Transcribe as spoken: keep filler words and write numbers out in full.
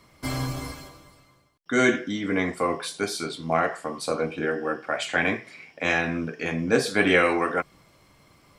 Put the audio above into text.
Good evening, folks. This is Mark from Southern Tier WordPress Training, and in this video we're going